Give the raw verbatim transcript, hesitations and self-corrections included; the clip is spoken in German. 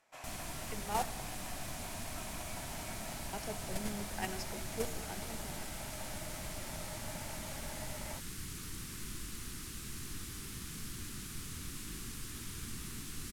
Im Praterbrunnen mit einer Skulptur von Anton Bruckner.